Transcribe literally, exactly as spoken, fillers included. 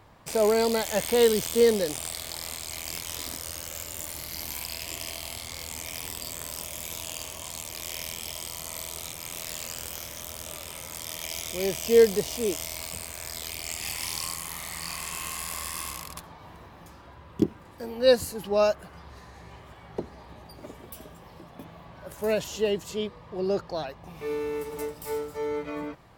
So around that Achilles tendon. We've cured the sheep. And this is what a fresh shaved sheep will look like.